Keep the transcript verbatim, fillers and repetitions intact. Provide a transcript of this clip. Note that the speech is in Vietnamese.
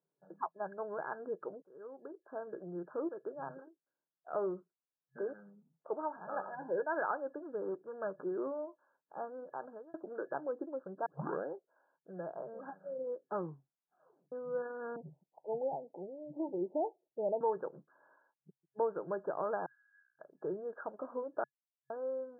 học ngành ngôn ngữ Anh thì cũng kiểu biết thêm được nhiều thứ về tiếng Anh. Ừ, kiểu ừ. cũng không hẳn là An hiểu nó rõ như tiếng Việt, nhưng mà kiểu An An hiểu nó cũng được tám mươi chín mươi phần trăm rồi. Mà An thấy ừ như ngôn ngữ Anh cũng thú vị phết, nhưng mà nó vô dụng. Vô dụng ở chỗ là kiểu như không có hướng tới